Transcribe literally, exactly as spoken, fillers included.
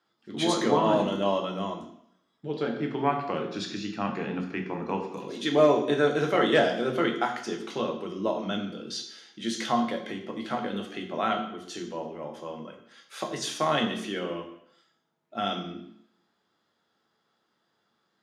It would just what, go why? on and on and on. What don't people like about it? Just because you can't get enough people on the golf course? Well, it's a, it's a very yeah, it's a very active club with a lot of members. You just can't get people. You can't get enough people out with two ball golf only. It's fine if you're. Um,